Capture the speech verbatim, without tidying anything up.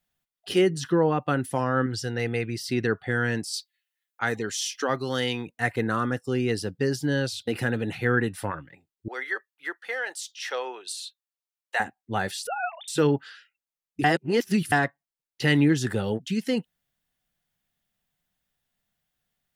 kids grow up on farms and they maybe see their parents either struggling economically as a business, they kind of inherited farming, where your your parents chose that lifestyle. So if the fact ten years ago, do you think